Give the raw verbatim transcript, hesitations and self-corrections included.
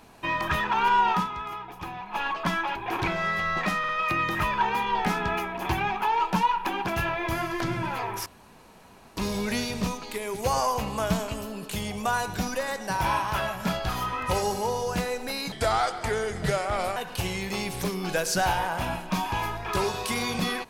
時に